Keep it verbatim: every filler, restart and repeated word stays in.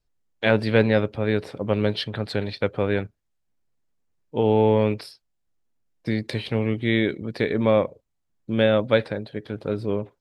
Ja, die werden ja repariert, aber einen Menschen kannst du ja nicht reparieren. Und die Technologie wird ja immer mehr weiterentwickelt. Also